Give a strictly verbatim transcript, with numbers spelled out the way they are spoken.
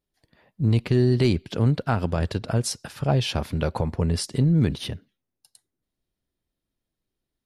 Nickel lebt und arbeitet als freischaffender Komponist in München.